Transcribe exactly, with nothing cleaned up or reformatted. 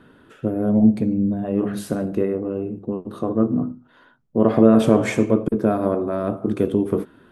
فممكن يروح السنة الجاية بقى يكون اتخرجنا، وأروح بقى أشرب الشربات بتاعها ولا آكل جاتوه